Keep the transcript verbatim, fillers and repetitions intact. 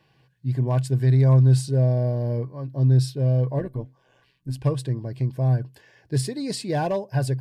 You can watch the video on this uh, on, on this uh, article, this posting by King five. The city of Seattle has a